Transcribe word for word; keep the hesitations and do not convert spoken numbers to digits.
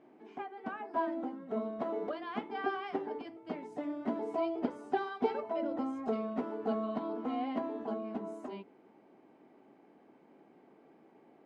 Heaven our land with gold. But when I die, I'll get there soon. Sing this song and fiddle this tune. Pluck old head, pluck and sing.